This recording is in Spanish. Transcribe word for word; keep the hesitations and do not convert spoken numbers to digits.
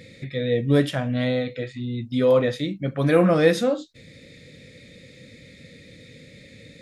que de Blue de Chanel, que si Dior y así. Me pondría uno de esos